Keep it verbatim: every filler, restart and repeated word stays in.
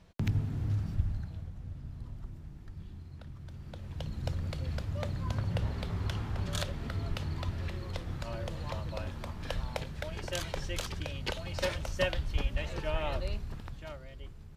twenty-seven sixteen, twenty-seven seventeen. Nice job.